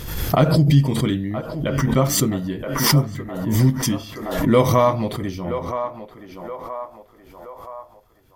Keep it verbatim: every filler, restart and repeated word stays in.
Accroupis contre les murs, la plupart sommeillaient, fous, voûtés, leurs armes entre les jambes.